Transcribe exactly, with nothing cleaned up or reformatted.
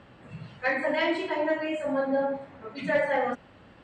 कारण सगळ्यांची काही ना काही संबंध टीचर्स आहे.